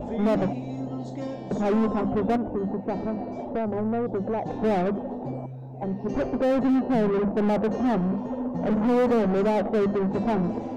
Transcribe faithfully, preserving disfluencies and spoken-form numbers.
Never. How you can prevent them from suffering from our neighbour's black bread, and to put the golden comb into the mother's hand and hold on without waiting for punch.